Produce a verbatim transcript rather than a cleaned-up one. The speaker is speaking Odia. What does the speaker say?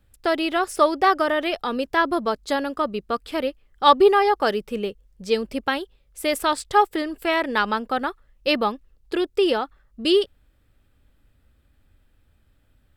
ସ୍ତରୀର ସୌଦାଗରରେ ଅମିତାଭ ବଚ୍ଚନଙ୍କ ବିପକ୍ଷରେ ଅଭିନୟ କରିଥିଲେ, ଯେଉଁଥିପାଇଁ ସେ ଷଷ୍ଠ ଫିଲ୍ମଫେୟାର ନାମାଙ୍କନ ଏବଂ ତୃତୀୟ ବି.